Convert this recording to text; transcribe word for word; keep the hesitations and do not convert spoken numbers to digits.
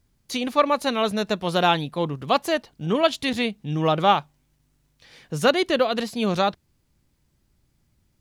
Informace naleznete po zadání kódu dvacet nula čtyři nula dva. Zadejte do adresního řádku